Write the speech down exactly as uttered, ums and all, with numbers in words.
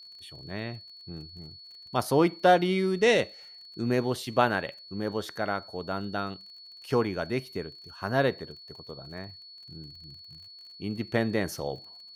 でしょうね。うんうん。まあそういった理由で梅干し離れ、梅干しからこうだんだん距離ができてるっていう、離れてるってことだね。うんうんうん。インディペンデンスオブ